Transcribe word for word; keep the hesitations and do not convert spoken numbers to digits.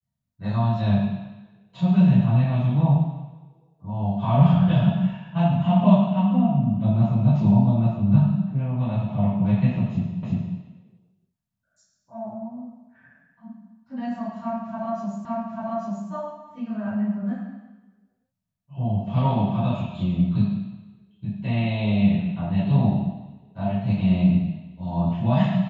내가 이제 최근에 반해가지고, 어, 바로 그냥 한, 한 번, 한 번 만났었나? 두 번 만났었나? 그러고 나서 바로 고백했었지. 어, 어, 그래서 바로 받아줬어? 지금 아내분은? 어, 바로 받아줬지. 그, 그때 아내도 나를 되게, 어, 좋아해,